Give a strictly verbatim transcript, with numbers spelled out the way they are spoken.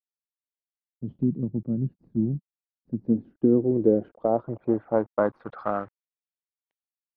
Es steht Europa nicht zu, zur Zerstörung der Sprachenvielfalt beizutragen.